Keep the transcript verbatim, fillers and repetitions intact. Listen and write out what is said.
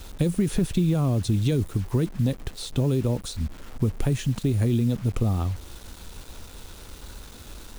Every fifty yards a yoke of great-necked, stolid oxen were patiently hailing at the plough.